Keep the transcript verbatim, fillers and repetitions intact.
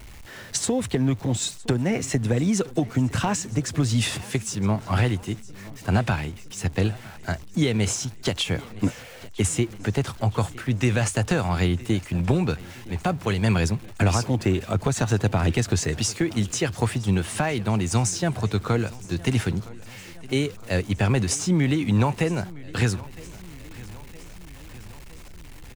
Sauf qu'elle ne contenait, cette valise, aucune trace d'explosif. Effectivement, en réalité, c'est un appareil qui s'appelle un I M S I Catcher. Et c'est peut-être encore plus dévastateur en réalité qu'une bombe, mais pas pour les mêmes raisons. Alors racontez, à quoi sert cet appareil? Qu'est-ce que c'est? Puisqu'il tire profit d'une faille dans les anciens protocoles de téléphonie et euh, il permet de simuler une antenne réseau.